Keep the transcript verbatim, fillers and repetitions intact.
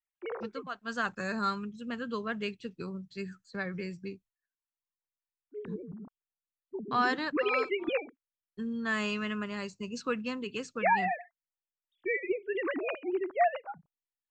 मैं तो बहुत मजा आता है। हाँ, मुझे तो, मैं तो दो बार देख चुकी हूँ थ्री सिक्सटी फाइव डेज भी। और अ, नहीं, मैंने मनी हाइस्ट नहीं की। स्क्विड गेम देखी है? Squid game.